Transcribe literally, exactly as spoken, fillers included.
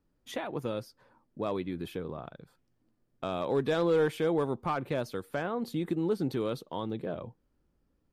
chat with us while we do the show live. Uh, or download our show wherever podcasts are found so you can listen to us on the go.